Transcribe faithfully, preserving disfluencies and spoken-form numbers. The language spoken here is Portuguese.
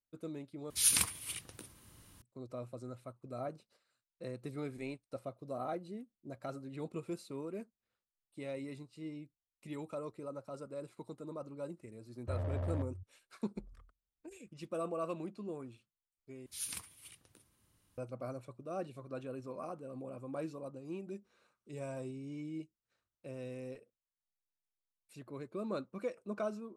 Eu também que uma quando eu estava fazendo a faculdade, é, teve um evento da faculdade na casa de uma professora, que aí a gente criou o karaokê lá na casa dela e ficou cantando a madrugada inteira. Às vezes a gente tava reclamando. E tipo, ela morava muito longe. E ela trabalhava na faculdade, a faculdade era isolada, ela morava mais isolada ainda. E aí é, ficou reclamando. Porque, no caso,